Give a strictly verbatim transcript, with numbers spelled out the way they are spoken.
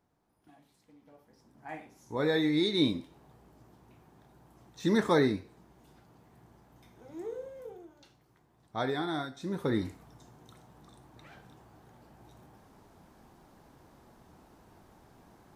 I'm just gonna go for some rice. What are you eating? چی میخوری؟ آریانا چی میخوری؟